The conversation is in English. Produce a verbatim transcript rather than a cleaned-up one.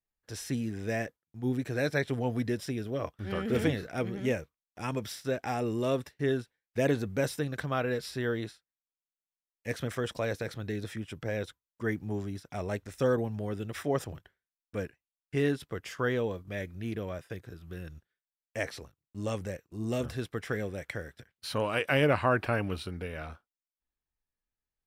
to see that movie, because that's actually one we did see as well. Mm-hmm. The thing is, I, mm-hmm. yeah, I'm upset. I loved his. That is the best thing to come out of that series. X-Men First Class, X-Men Days of Future Past, great movies. I like the third one more than the fourth one, but his portrayal of Magneto, I think, has been excellent. Love that. Loved yeah. his portrayal of that character. So I, I had a hard time with Zendaya.